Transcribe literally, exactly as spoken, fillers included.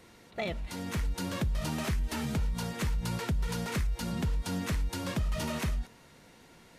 เสร็จ